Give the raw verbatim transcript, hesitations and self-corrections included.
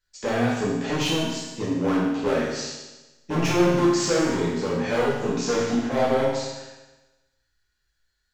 Staff and patients in one place. Enjoy big savings on health and safety products